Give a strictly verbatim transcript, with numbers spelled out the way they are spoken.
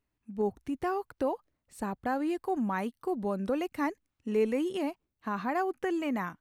ᱵᱚᱠᱛᱤᱛᱟ ᱚᱠᱛᱚ ᱥᱟᱯᱲᱟᱣᱤᱭᱟᱹ ᱠᱚ ᱢᱟᱭᱤᱠ ᱠᱚ ᱵᱚᱱᱫᱚ ᱞᱮᱠᱷᱟᱱ ᱞᱟᱹᱞᱟᱹᱭᱤᱡᱼᱮ ᱦᱟᱦᱟᱲᱟ ᱩᱛᱟᱹᱨ ᱞᱮᱱᱟ ᱾